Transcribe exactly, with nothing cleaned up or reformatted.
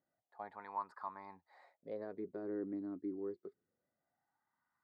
twenty twenty-one's coming. May not be better, may not be worse, but